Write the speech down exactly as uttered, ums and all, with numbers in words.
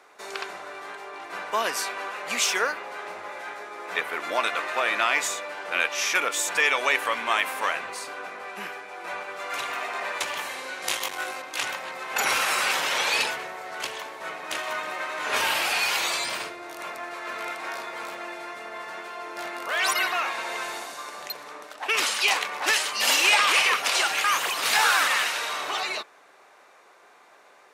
Buzz, you sure? If it wanted to play nice, then it should have stayed away from my friends.